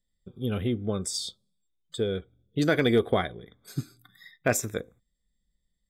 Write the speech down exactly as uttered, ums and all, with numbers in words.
you know, he wants to, he's not going to go quietly. That's the thing.